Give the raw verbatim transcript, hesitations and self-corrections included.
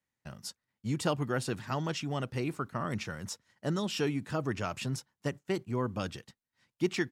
You tell Progressive how much you want to pay for car insurance, and they'll show you coverage options that fit your budget. Get your